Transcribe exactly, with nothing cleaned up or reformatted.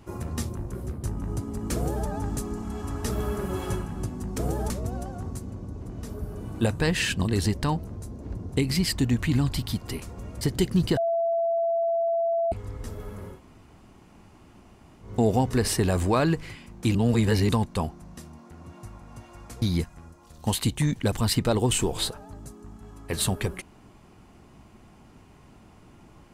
La pêche dans les étangs existe depuis l'Antiquité. Cette technique ont remplacé la voile et l'ont rivasé d'antan. Ils constituent la principale ressource. Elles sont capturées